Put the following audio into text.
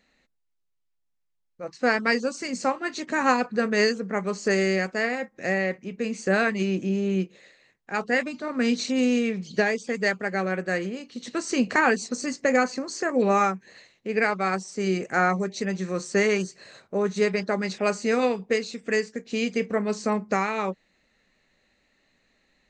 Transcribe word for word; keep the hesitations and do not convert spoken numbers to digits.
Boto fé, mas assim, só uma dica rápida mesmo para você até é, ir pensando e, e até eventualmente dar essa ideia para a galera daí, que tipo assim, cara, se vocês pegassem um celular e gravasse a rotina de vocês, ou de eventualmente falar assim, ô, peixe fresco aqui, tem promoção tal.